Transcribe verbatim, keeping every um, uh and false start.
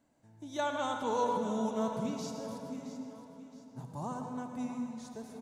Για να το δουν απίστευτοι, να πάνε απίστευτοι.